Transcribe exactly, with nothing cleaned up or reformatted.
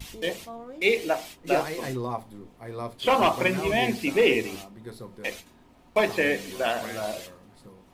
e la, la yeah, I, I loved, I loved sono apprendimenti veri. Uh, the, eh, poi c'è la, la,